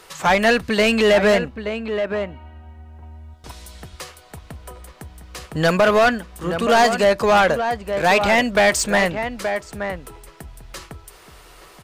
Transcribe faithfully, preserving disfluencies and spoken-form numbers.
Final playing eleven. Playing eleven. Number one, Ruturaj Gaikwad, right hand batsman. Right hand batsman.